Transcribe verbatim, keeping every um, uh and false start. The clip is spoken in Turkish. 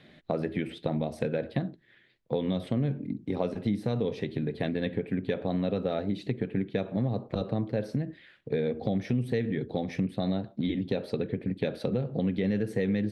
Hazreti Yusuf'tan bahsederken. Ondan sonra Hazreti İsa da o şekilde kendine kötülük yapanlara dahi işte kötülük yapmama, hatta tam tersine e, komşunu sev diyor. Komşun sana iyilik yapsa da kötülük yapsa da onu gene de sevmelisin